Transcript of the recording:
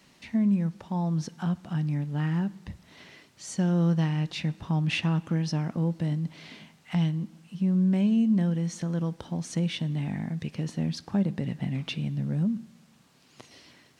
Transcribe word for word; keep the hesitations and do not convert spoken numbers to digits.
Turn your palms up on your lap so that your palm chakras are open, and you may notice a little pulsation there because there's quite a bit of energy in the room.